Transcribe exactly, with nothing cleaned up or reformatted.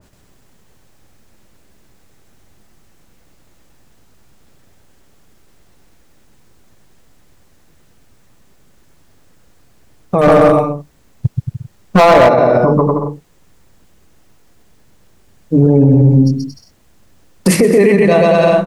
हाँ हाँ यार। हम्म, तेरी